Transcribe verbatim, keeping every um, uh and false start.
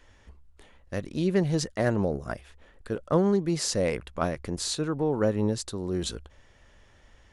that even his animal life could only be saved by a considerable readiness to lose it.